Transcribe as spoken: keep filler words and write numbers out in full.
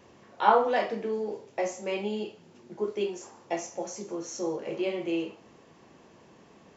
I would like to do as many good things as possible so at the end of the day